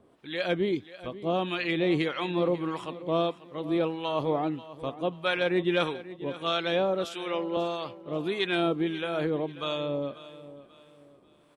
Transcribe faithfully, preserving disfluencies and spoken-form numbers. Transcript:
لأبيه، فقام إليه عمر بن الخطاب رضي الله عنه فقبل رجله وقال: يا رسول الله، رضينا بالله ربا